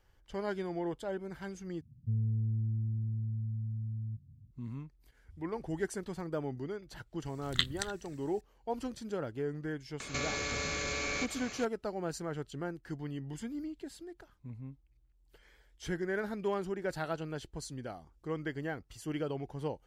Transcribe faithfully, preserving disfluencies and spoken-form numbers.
전화기 너머로 짧은 한숨이. 음. 물론 고객센터 상담원분은 자꾸 전화하기 미안할 정도로 엄청 친절하게 응대해 주셨습니다. 조치를 취하겠다고 말씀하셨지만 그분이 무슨 힘이 있겠습니까? 음흠. 최근에는 한동안 소리가 작아졌나 싶었습니다. 그런데 그냥 빗소리가 너무 커서